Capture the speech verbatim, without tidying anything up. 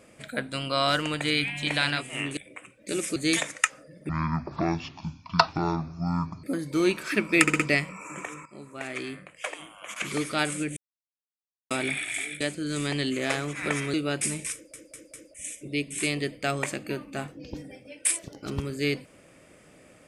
कर दूंगा। और मुझे एक चीज लाना भूल गया, चलो मुझे बस दो ही कारपेट है। ओ भाई दो कारपेट वाला क्या था जो मैंने ले आया हूँ, पर मुझे बात नहीं, देखते हैं जितना हो सके उतना। अब मुझे